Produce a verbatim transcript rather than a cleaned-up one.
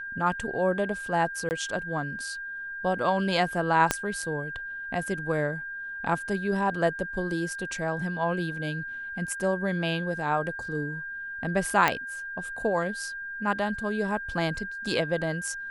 not to order the flat searched at once, but only as a last resort, as it were, after you had led the police to trail him all evening and still remain without a clue, and besides, of course, not until you had planted the evidence